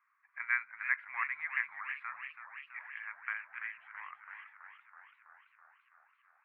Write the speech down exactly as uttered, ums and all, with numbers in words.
And then the next morning you can go later if you have bad dreams or